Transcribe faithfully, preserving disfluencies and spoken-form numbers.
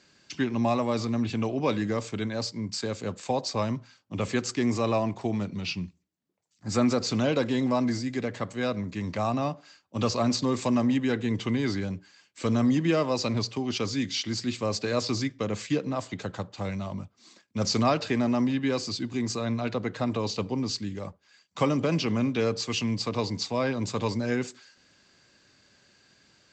spielt normalerweise nämlich in der Oberliga für den ersten CFR Pforzheim und darf jetzt gegen Salah und Co. mitmischen. Sensationell dagegen waren die Siege der Kapverden gegen Ghana und das eins null von Namibia gegen Tunesien. Für Namibia war es ein historischer Sieg. Schließlich war es der erste Sieg bei der vierten Afrika-Cup-Teilnahme. Nationaltrainer Namibias ist übrigens ein alter Bekannter aus der Bundesliga. Colin Benjamin, der zwischen zweitausendzwei und zweitausendelf